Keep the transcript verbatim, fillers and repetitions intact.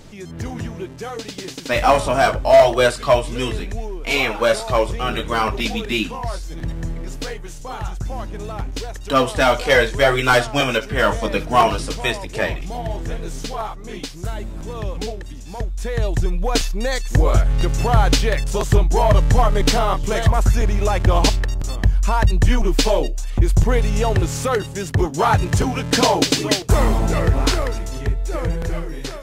They also have all West Coast music and West Coast underground D V Ds. Dope Style carries very nice women apparel for the grown and sophisticated. Motels and what's next? What? The projects or some broad apartment complex. My city like a hot and beautiful. It's pretty on the surface, but rotten to the core.